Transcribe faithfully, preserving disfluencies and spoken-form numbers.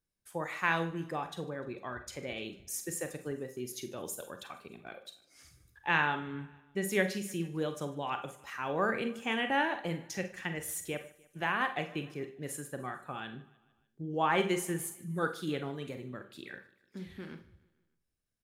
for how we got to where we are today, specifically with these two bills that we're talking about. Um, the C R T C wields a lot of power in Canada, and to kind of skip that, I think it misses the mark on why this is murky and only getting murkier. Mm-hmm.